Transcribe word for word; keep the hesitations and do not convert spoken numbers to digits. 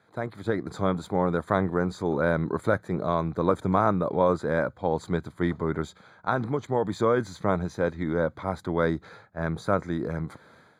Thank you for taking the time this morning there, Frank Rensel, um, reflecting on the life of the man that was uh, Paul Smith of Freebooters, and much more besides, as Fran has said, who uh, passed away, um, sadly, um,